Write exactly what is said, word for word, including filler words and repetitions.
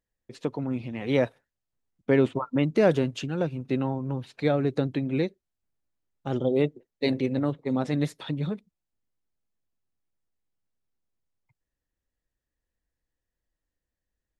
Esto como ingeniería. Pero usualmente allá en China la gente no, no es que hable tanto inglés, al revés, te entienden a usted más en español.